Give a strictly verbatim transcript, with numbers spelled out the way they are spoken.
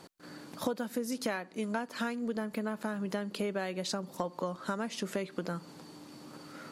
خداحافظی کرد. اینقدر هنگ بودم که نفهمیدم کی برگشتم خوابگاه. همش تو فکر بودم.